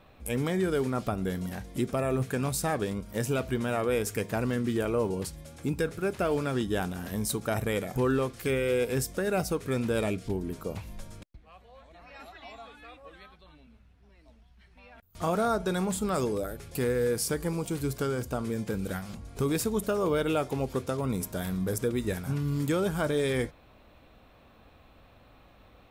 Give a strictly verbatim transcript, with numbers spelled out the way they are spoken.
en medio de una pandemia. Y para los que no saben, es la primera vez que Carmen Villalobos interpreta a una villana en su carrera, por lo que espera sorprender al público. Ahora tenemos una duda que sé que muchos de ustedes también tendrán. ¿Te hubiese gustado verla como protagonista en vez de villana? Mm, yo dejaré